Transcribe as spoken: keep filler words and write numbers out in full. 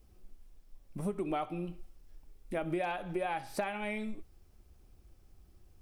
Before to Markham, ya be a be a sign